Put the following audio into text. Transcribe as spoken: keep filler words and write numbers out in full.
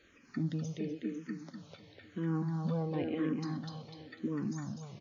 and be still, uh, where my aunt was.